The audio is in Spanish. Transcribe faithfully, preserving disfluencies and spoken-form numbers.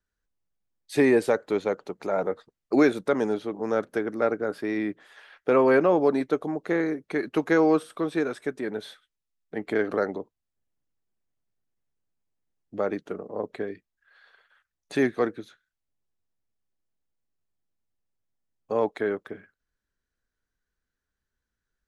Sí, exacto, exacto, claro. Uy, eso también es un arte larga, sí. Pero bueno, bonito, como que, que ¿tú qué voz consideras que tienes? ¿En qué rango? Barítono, ok. Sí, porque... Ok, ok.